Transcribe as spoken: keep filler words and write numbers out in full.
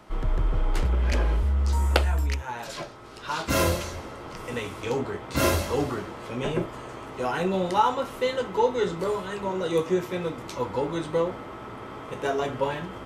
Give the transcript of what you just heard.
Now we have hot sauce and a yogurt. Yogurt, I mean, yo, I ain't gonna lie, I'm a fan of Go-Gurts, bro. I ain't gonna lie, yo, if you're a fan of, of Go-Gurts, bro, hit that like button.